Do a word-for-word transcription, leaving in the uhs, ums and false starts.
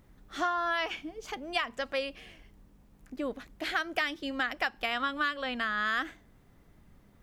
เฮ้ยฉันอยากจะไปอยู่ท่ามกลางหิมะกับแกมากๆเลยนะ